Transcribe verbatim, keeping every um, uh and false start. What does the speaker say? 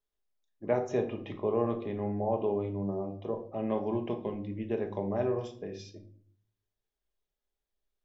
Grazie a tutti coloro che in un modo o in un altro hanno voluto condividere con me loro stessi.